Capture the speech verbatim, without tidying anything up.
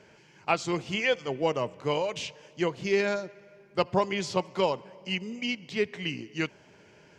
As you hear the word of God, you hear the promise of God. Immediately, you